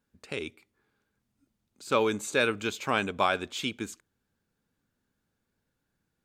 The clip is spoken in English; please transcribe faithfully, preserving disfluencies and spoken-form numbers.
take. So instead of just trying to buy the cheapest